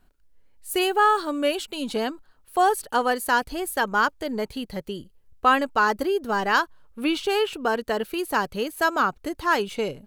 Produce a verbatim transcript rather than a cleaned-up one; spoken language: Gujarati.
સેવા હંમેશની જેમ ફર્સ્ટ અવર સાથે સમાપ્ત નથી થતી, પણ પાદરી દ્વારા વિશેષ બરતરફી સાથે સમાપ્ત થાય છે.